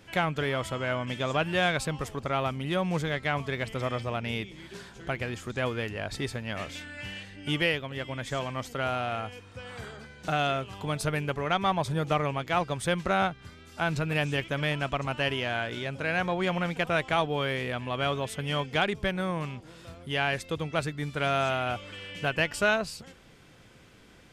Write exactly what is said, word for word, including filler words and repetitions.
country, ja ho sabeu, amb Miquel Batlle, que sempre us portarà la millor música country a aquestes hores de la nit, perquè disfruteu d'ella, sí senyors. I bé, com ja coneixeu la nostra eh, començament de programa, amb el senyor Darrell McCall, com sempre, ens anirem directament a per matèria i entrarem avui amb una miqueta de cowboy, amb la veu del senyor Gary Pennun. Ja és tot un clàssic dintre de Texas.